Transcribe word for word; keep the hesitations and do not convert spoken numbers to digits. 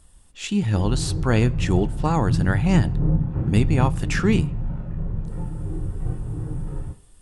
She held a spray of jeweled flowers in her hand, maybe off the tree.